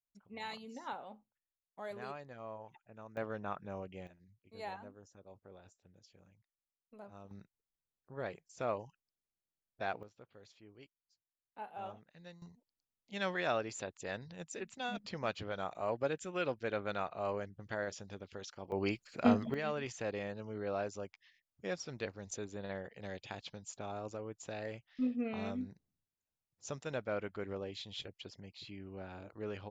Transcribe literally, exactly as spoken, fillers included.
Come Now on. you know, or at Now least, I know, and I'll never not know again because I'll yeah, never settle for less than this feeling. love that. Um, right. So that was the first few weeks. Uh-oh. Um, and then, you know, reality sets in. It's it's not too much of an uh-oh, but it's a little bit of an uh-oh in comparison to the first couple of weeks. Um, reality set in, and we realized like we have some differences in our in our attachment styles, I would say. hmm Um, Something about a good relationship just makes you uh, really hold